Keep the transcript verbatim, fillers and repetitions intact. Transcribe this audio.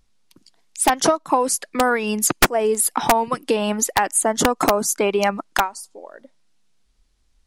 Central Coast Mariners plays home games at Central Coast Stadium, Gosford.